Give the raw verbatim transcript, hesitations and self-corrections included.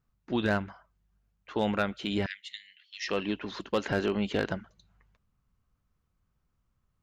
بودم تو عمرم که یه همچین خوشحالی رو تو فوتبال تجربه میکردم.